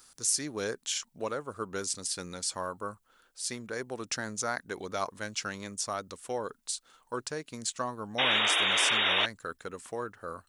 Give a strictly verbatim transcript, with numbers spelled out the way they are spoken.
The Sea Witch, whatever her business in this harbor, seemed able to transact it without venturing inside the forts, or taking stronger moorings than a single anchor could afford her.